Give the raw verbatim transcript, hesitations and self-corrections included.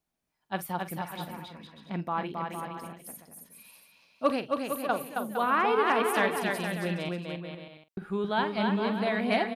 of self-compassion and body acceptance. Okay, okay, so why did I start teaching women hula and move their hips?